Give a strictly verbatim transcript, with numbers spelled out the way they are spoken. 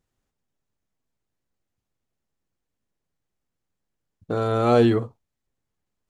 آه ايوه.